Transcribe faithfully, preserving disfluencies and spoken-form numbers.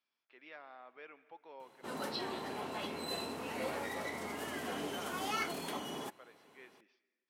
Quería ver un poco qué me parece. ¿Qué decís?